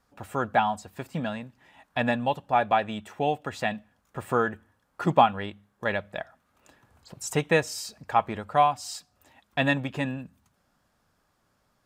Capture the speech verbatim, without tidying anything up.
preferred balance of fifty million dollars, and then multiply by the twelve percent preferred coupon rate right up there. So let's take this and copy it across, and then we can